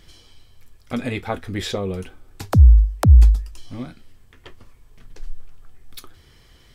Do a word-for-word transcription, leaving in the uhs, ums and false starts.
And any pad can be soloed. All right.